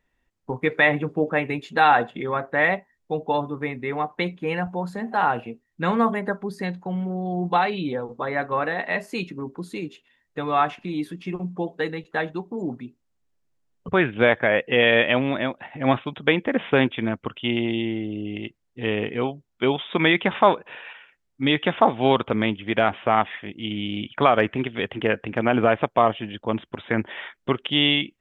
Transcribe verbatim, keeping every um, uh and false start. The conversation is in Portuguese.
porque perde um pouco a identidade. Eu até concordo vender uma pequena porcentagem, não noventa por cento como o Bahia. O Bahia agora é, é City, Grupo City. Então eu acho que isso tira um pouco da identidade do clube. Pois é, cara, é, é um, é, um é um assunto bem interessante, né? Porque é, eu, eu sou meio que a, fa- meio que a favor também de virar S A F. E, claro, aí tem que ver, tem que, tem que analisar essa parte de quantos por cento, porque